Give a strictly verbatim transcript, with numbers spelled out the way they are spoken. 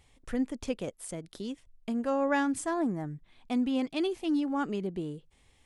"Print the tickets," said Keith, "and go around selling them, and be in anything you want me to be."